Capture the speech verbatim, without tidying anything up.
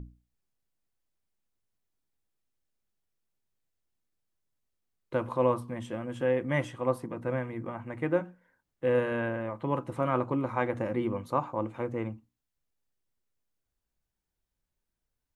طيب خلاص ماشي، انا شايف ماشي خلاص، يبقى تمام، يبقى احنا كده آه يعتبر اتفقنا على كل حاجة تقريبا، صح ولا في حاجة تاني؟